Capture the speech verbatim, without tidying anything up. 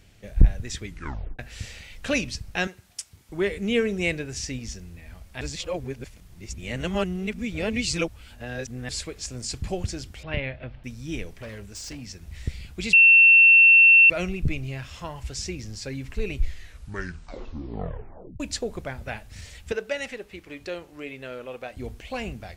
uh, this week. Uh, Cleves, um, we're nearing the end of the season now. And with the uh, Switzerland Supporters Player of the Year, or Player of the Season, which is only been here half a season, so you've clearly made. We talk about that for the benefit of people who don't really know a lot about your playing background.